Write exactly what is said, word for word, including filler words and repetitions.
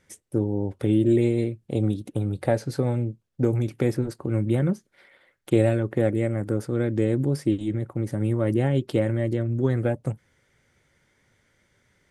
Tú pedirle, en mi, en mi caso son dos mil pesos colombianos, que era lo que darían las dos horas de Xbox y irme con mis amigos allá y quedarme allá un buen rato.